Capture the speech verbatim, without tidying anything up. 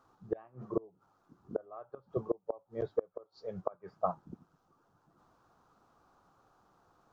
Jang Group, the largest group of newspapers in Pakistan.